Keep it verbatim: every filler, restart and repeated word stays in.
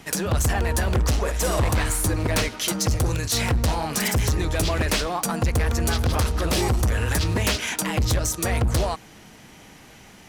들어 산에 담을 구했던 내 가슴 가득히 우는 체험 누가 뭐래도 언제까지나 rock on you feel me I just make one